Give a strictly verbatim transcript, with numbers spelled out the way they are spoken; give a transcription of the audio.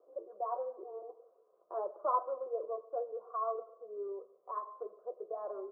put your battery in uh, properly. It will show you how to actually put the battery